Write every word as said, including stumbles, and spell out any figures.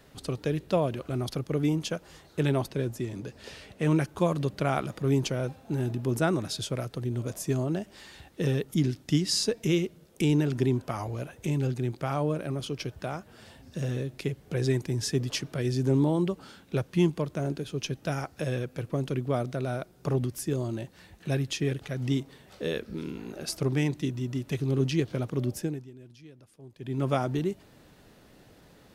il nostro territorio, la nostra provincia e le nostre aziende. È un accordo tra la provincia di Bolzano, l'assessorato all'innovazione, eh, il T I S e Enel Green Power. Enel Green Power è una società eh, che è presente in sedici paesi del mondo, la più importante società eh, per quanto riguarda la produzione, la ricerca di eh, strumenti di, di tecnologie per la produzione di energia da fonti rinnovabili.